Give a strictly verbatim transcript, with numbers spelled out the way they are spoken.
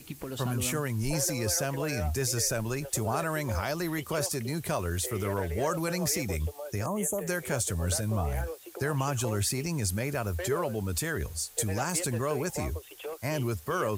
From ensuring easy assembly and disassembly to honoring highly requested new colors for their award-winning seating, they always have their customers in mind. Their modular seating is made out of durable materials to last and grow with you. And with Burrow,